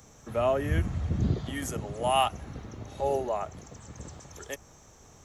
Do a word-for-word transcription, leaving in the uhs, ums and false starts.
Valued, use it a lot, a whole lot.